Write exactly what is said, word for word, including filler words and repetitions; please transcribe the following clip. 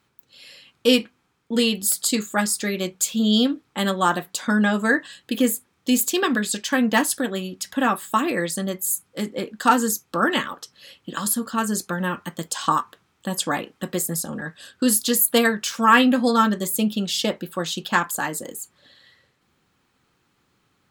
It leads to frustrated team and a lot of turnover because these team members are trying desperately to put out fires, and it's it, it causes burnout. It also causes burnout at the top. That's right, the business owner, who's just there trying to hold on to the sinking ship before she capsizes.